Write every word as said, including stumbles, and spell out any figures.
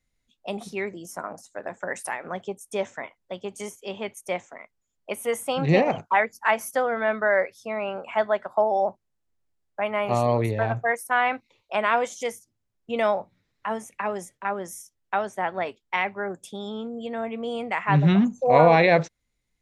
and hear these songs for the first time. Like, it's different. Like, it just, it hits different. It's the same yeah. thing. I, I still remember hearing Head Like a Hole by Nine Inch Nails oh, yeah. for the first time. And I was just, you know, I was, I was, I was, I was that like aggro teen, you know what I mean? That had mm-hmm. like a horror, oh, I absolutely